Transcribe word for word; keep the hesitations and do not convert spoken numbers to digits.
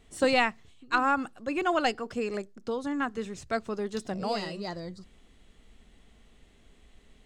So yeah, um, but you know what? Like, okay, like those are not disrespectful. They're just annoying. Yeah, yeah, they're just.